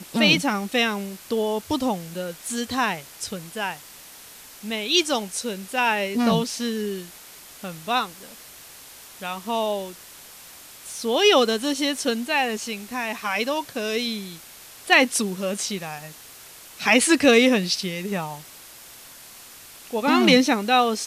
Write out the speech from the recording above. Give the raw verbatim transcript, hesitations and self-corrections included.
非常非常多不同的姿态存在，每一种存在都是很棒的，然后所有的这些存在的形态还都可以再组合起来，还是可以很协调。我刚刚联想到